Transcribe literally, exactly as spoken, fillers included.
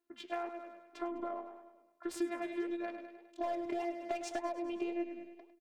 Tombo, Christina, how you doing today? I'm good. Thanks for having me, David.